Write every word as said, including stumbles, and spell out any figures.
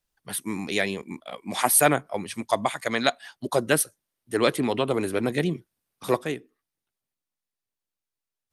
بس يعني محسنة أو مش مقبحة كمان، لأ مقدسة. دلوقتي الموضوع ده بالنسبة لنا جريمة أخلاقية.